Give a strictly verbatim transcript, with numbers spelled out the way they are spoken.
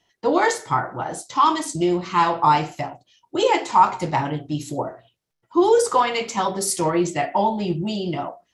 The worst part was Thomas knew how I felt. We had talked about it before. Who's going to tell the stories that only we know?